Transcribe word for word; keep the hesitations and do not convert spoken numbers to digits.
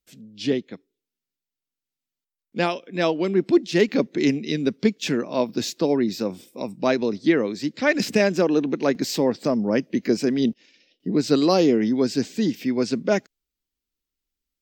Jacob. Now, now when we put Jacob in, in the picture of the stories of, of Bible heroes, he kind of stands out a little bit like a sore thumb, right? Because, I mean, he was a liar, he was a thief, he was a back.